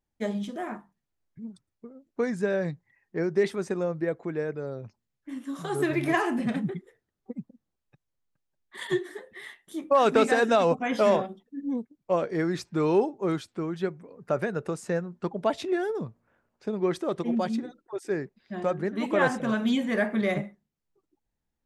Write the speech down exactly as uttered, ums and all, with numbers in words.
que a gente dá. Pois é, eu deixo você lamber a colher da, da- Nossa, do meu. obrigada. Que Pô, então você obrigada pela não. Ó, compaixão. ó, eu estou, eu estou de, tá vendo? Eu tô sendo, tô compartilhando. Você não gostou? Eu tô Entendi. compartilhando com você. Tô Tá. abrindo meu Obrigada coração. pela mísera colher.